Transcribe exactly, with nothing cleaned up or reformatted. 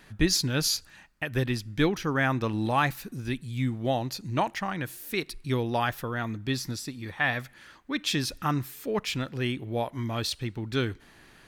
business that is built around the life that you want, not trying to fit your life around the business that you have, which is unfortunately what most people do.